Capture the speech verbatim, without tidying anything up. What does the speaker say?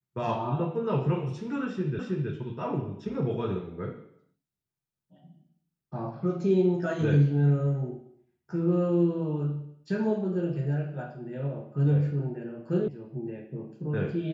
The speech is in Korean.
막 운동 끝나고 그런 거 챙겨 드시는데 드시는데 저도 따로 뭐 챙겨 먹어야 되는 건가요? 아, 프로틴까지 네. 드시면은, 그거, 젊은 분들은 괜찮을 것 같은데요. 근육 네. 키우는 데는 근육이죠. 근데 그 네. 프로틴